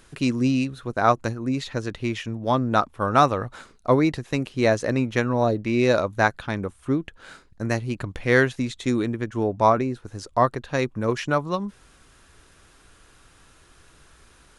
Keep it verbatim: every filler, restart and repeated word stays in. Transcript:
He leaves without the least hesitation one nut for another. Are we to think he has any general idea of that kind of fruit, and that he compares these two individual bodies with his archetype notion of them?